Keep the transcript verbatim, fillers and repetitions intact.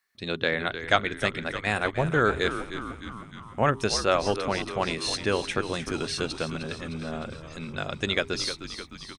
single day, and it got me to thinking, like, man, I wonder if I wonder if this uh, whole twenty twenty is still trickling through the system, and and, uh, and uh, then you got this